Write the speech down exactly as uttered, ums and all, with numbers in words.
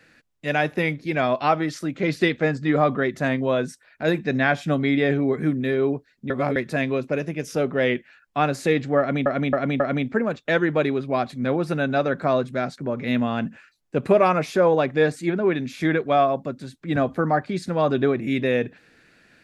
And I think, you know, obviously K-State fans knew how great Tang was. I think the national media who who knew, knew how great Tang was, but I think it's so great on a stage where, I mean, I mean, I mean, I mean, pretty much everybody was watching. There wasn't another college basketball game on. To put on a show like this, even though we didn't shoot it well, but just, you know, for Markquis Nowell to do what he did,